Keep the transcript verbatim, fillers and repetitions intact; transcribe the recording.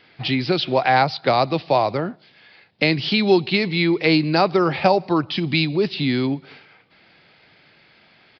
Jesus will ask God the Father, and he will give you another helper to be with you